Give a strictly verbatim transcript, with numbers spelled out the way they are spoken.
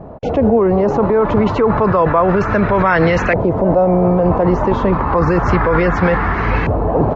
Szczególnie sobie oczywiście upodobał występowanie z takiej fundamentalistycznej pozycji, powiedzmy,